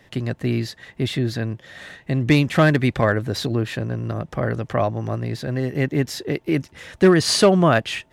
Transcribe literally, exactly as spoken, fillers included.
looking at these issues and and being trying to be part of the solution and not part of the problem on these. And it, it it's it, it there is so much